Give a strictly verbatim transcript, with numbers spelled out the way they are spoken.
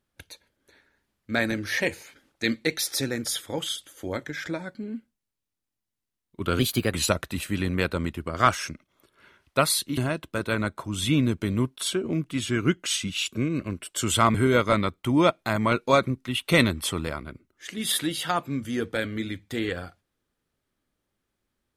Meinem Chef, dem Exzellenz Frost, vorgeschlagen? Oder richtiger gesagt, ich will ihn mehr damit überraschen, dass ich halt bei deiner Cousine benutze, um diese Rücksichten und zusammen höherer Natur einmal ordentlich kennenzulernen. Schließlich haben wir beim Militär